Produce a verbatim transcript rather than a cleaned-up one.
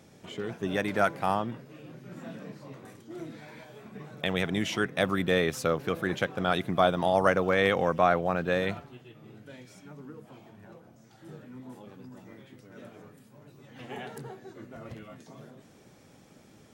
Sure, the yeti dot com. And we have a new shirt every day, so feel free to check them out. You can buy them all right away or buy one a day.